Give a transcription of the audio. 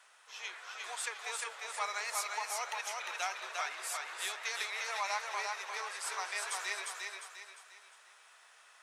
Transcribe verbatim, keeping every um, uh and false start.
Com certeza, o Paranaense com a maior credibilidade do país, e eu tenho a alegria de trabalhar com ele pelos ensinamentos deles.